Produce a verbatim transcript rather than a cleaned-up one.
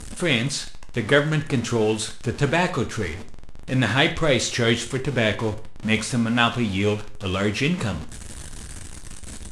France, the government controls the tobacco trade, and the high price charged for tobacco makes the monopoly yield a large income.